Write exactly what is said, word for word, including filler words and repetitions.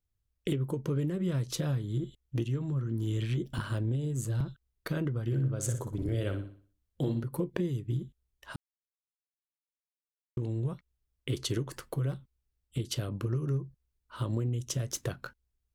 Ebikopo bina bya chai biri omu runyiriri aha meeza kandi bariyo nibaza kubinyweramu. Omu bikopo ebi harimu ekirikutukura, ekya bururu hamwe n'ekya kitaka.